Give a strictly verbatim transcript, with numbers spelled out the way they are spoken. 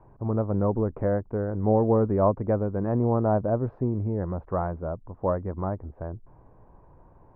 Someone of a nobler character, and more worthy altogether than anyone I've ever seen here, must rise up before I give my consent.